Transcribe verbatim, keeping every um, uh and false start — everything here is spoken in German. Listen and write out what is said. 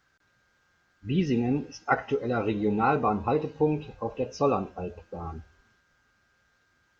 Wiesingen ist aktueller Regionalbahn-Haltepunkt auf der Zollernalbbahn.